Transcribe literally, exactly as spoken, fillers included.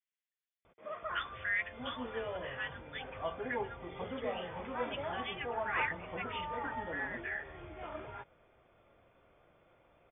Alfred also had a link to criminal history, including a prior conviction for murder.